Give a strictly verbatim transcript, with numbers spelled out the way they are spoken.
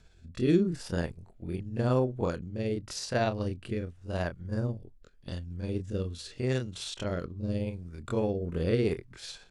do think we know what made Sally give that milk and made those hens start laying the gold eggs.